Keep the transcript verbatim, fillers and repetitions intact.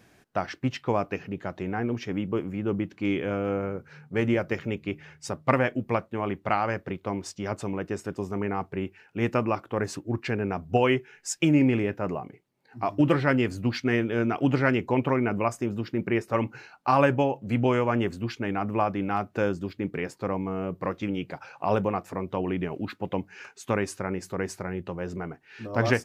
tá špičková technika, tie najnovšie výdobytky e, vedy a techniky sa prvé uplatňovali práve pri tom stíhacom letectve, to znamená pri lietadlách, ktoré sú určené na boj s inými lietadlami. A udržanie vzdušnej, na udržanie kontroly nad vlastným vzdušným priestorom alebo vybojovanie vzdušnej nadvlády nad vzdušným priestorom protivníka alebo nad frontovou líniou. Už potom z ktorej strany, z ktorej strany to vezmeme. No, Takže